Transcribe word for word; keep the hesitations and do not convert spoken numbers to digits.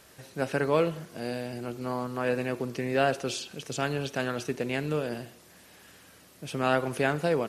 de hacer gol. Eh, no, no, no había tenido continuidad estos, estos años, este año la estoy teniendo. Eh, eso me ha dado confianza y bueno,